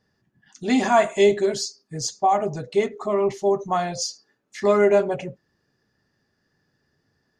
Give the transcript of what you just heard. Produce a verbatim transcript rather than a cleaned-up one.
Lehigh Acres is part of the Cape Coral-Fort Myers, Florida metropolitan area.